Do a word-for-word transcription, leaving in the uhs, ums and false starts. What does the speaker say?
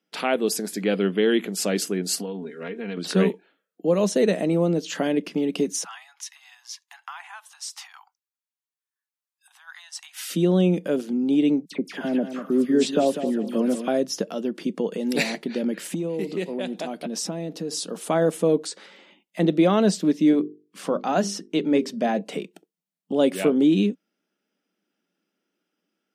tie those things together very concisely and slowly, right? And it was so great. What I'll say to anyone that's trying to communicate science is, and I have this too, there is a feeling of needing to kind of prove, prove yourself, yourself and your bona fides to other people in the academic field yeah. or when you're talking to scientists or fire folks. And to be honest with you, for us, it makes bad tape. Like yeah. for me,